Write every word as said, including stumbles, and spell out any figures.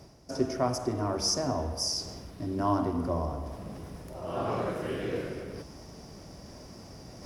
to trust in ourselves and not in God. Amen.